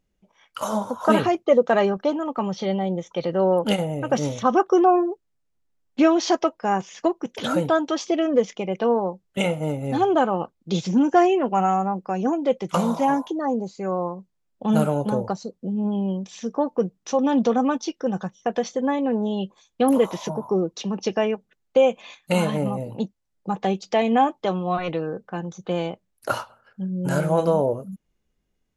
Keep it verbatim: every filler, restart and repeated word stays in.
ああ、そこから入はい。ってるから余計なのかもしれないんですけれど、えなんかえ、砂漠の描写とかすごくええ、はい。淡々としてるんですけれど、ええ、ええ、なんだろう、リズムがいいのかな、なんか読んでて全然飽きあないんですよ。おあ、なんるほど。なんかそ、うん、すごく、そんなにドラマチックな書き方してないのに、読んでてすごああ、く気持ちが良くて、ええ、ああ、もう、ええ、いまた行きたいなって思える感じで、あ、うなるほん、ど。